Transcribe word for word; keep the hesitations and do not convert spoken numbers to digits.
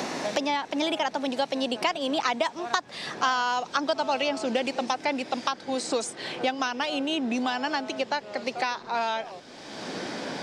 penyelidikan ataupun juga penyidikan ini ada empat uh, anggota Polri yang sudah ditempatkan di tempat khusus, yang mana ini di mana nanti kita ketika uh,